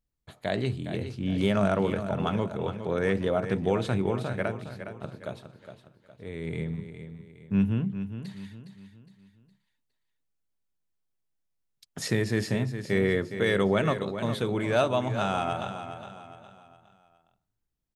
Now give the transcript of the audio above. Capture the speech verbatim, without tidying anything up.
las calles y es lleno de árboles con mango que vos podés llevarte bolsas y bolsas gratis a tu casa. Eh, ujú, ujú. Sí, sí, sí. Eh, pero bueno, con, con seguridad vamos a,